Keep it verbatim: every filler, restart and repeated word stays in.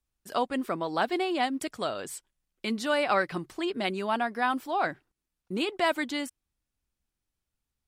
is open from eleven a.m. to close. Enjoy our complete menu on our ground floor. Need beverages?